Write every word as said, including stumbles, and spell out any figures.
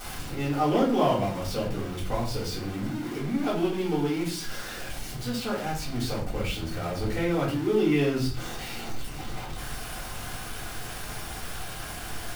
And I learned a lot about myself during this process. And if you have limiting beliefs, just start asking yourself questions, guys, okay? Like, it really is